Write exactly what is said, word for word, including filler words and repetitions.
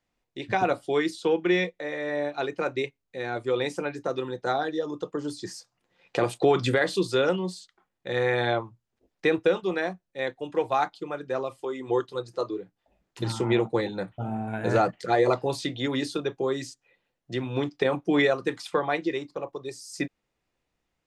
E, cara, foi sobre é, a letra D, é, a violência na ditadura militar e a luta por justiça. Que ela ficou diversos anos é, tentando, né, é, comprovar que o marido dela foi morto na ditadura. Que eles ah, sumiram com ele, né? Ah, é. Exato. Aí ela conseguiu isso depois de muito tempo e ela teve que se formar em direito para poder se